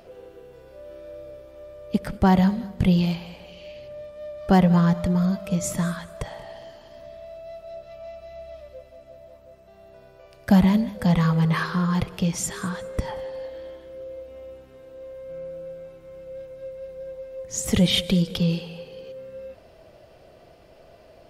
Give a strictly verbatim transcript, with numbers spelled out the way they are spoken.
एक परम प्रिय परमात्मा के साथ करन करावनहार के साथ सृष्टि के